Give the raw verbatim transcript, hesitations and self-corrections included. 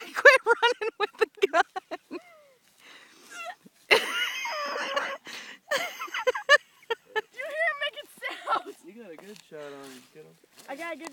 Quit running with the gun. You hear him making sounds. You got a good shot on him. Get him. I got a good